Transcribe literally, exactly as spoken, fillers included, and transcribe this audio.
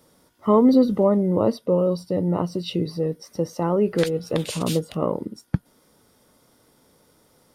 Holmes was born in West Boylston, Massachusetts, to Sally Graves and Thomas Holmes.